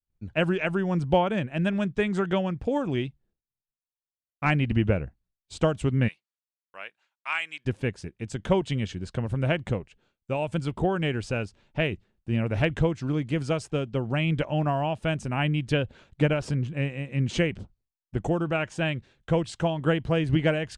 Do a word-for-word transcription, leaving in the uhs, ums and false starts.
Every everyone's bought in. And then when things are going poorly, I need to be better. Starts with me, right? I need to fix it. It's a coaching issue. This is coming from the head coach. The offensive coordinator says, hey, you know, the head coach really gives us the the reign to own our offense, and I need to get us in in, in shape. The quarterback saying, coach is calling great plays. We got to execute.